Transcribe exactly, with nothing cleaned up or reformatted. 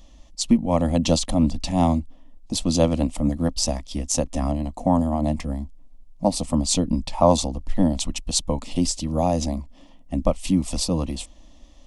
Sweetwater had just come to town. This was evident from the gripsack he had set down in a corner on entering, also from a certain tousled appearance which bespoke hasty rising and but few facilities.